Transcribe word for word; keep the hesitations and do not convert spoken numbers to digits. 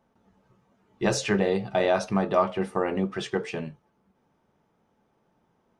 Yesterday I asked my doctor for a new prescription.